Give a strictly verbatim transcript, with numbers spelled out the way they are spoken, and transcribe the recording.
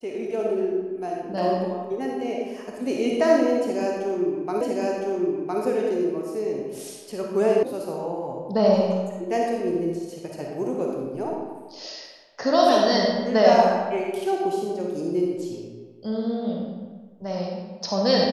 제 의견을만 네. 넣은 것 같긴 한데, 아, 근데 일단은 제가 좀 망, 제가 좀 망설여지는 것은 제가 고향이 없어서 네. 장단점이 있는지 제가 잘 모르거든요. 그러면은 네. 키워보신 적이 있는지. 음, 네. 저는